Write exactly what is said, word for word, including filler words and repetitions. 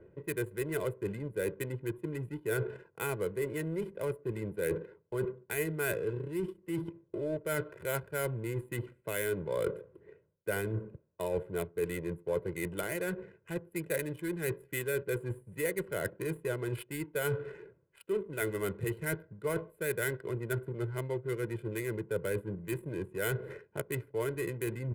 dass wenn ihr aus Berlin seid, bin ich mir ziemlich sicher, aber wenn ihr nicht aus Berlin seid und einmal richtig oberkrachermäßig feiern wollt, dann auf nach Berlin ins Watergate. Leider hat es den kleinen Schönheitsfehler, dass es sehr gefragt ist. Ja, man steht da stundenlang, wenn man Pech hat, Gott sei Dank, und die Nachtzug nach Hamburg-Hörer, die schon länger mit dabei sind, wissen es ja, habe ich Freunde in Berlin,